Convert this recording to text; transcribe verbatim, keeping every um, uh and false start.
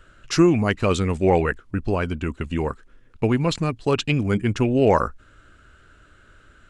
"True, my cousin of Warwick," replied the Duke of York, "but we must not plunge England into war."